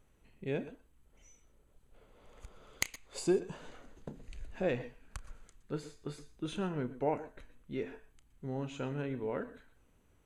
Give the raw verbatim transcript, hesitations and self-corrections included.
Yeah? Sit. Hey, let's let's let's show him how you bark. Yeah. You wanna show him how you bark?